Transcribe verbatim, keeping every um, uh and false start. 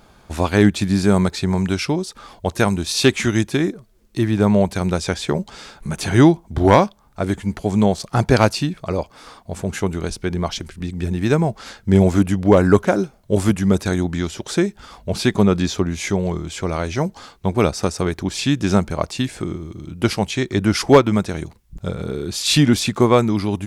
On va réutiliser un maximum de choses. En termes de sécurité, évidemment en termes d'insertion, matériaux, bois, avec une provenance impérative, alors en fonction du respect des marchés publics bien évidemment, mais on veut du bois local, on veut du matériau biosourcé, on sait qu'on a des solutions euh, sur la région, donc voilà, ça, ça va être aussi des impératifs euh, de chantier et de choix de matériaux. Euh, si le SICOVAN aujourd'hui